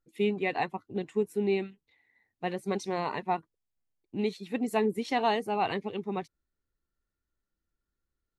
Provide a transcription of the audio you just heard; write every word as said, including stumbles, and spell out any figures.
empfehlen, die halt einfach eine Tour zu nehmen, weil das manchmal einfach nicht, ich würde nicht sagen sicherer ist, aber halt einfach informativ.